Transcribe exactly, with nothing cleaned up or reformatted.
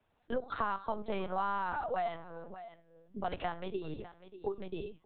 ลูกค้าคอมเพลนว่าแวนแวนบริการไม่ดีพูดไม่ดี